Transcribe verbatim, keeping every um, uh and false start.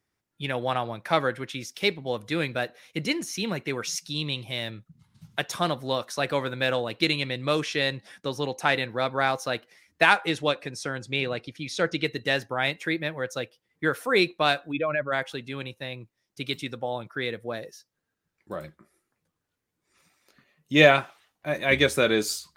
you know, one-on-one coverage, which he's capable of doing, but it didn't seem like they were scheming him a ton of looks like over the middle, like getting him in motion, those little tight end rub routes. Like that is what concerns me. Like if you start to get the Dez Bryant treatment where it's like, you're a freak, but we don't ever actually do anything to get you the ball in creative ways. Right. Yeah. I, I guess that is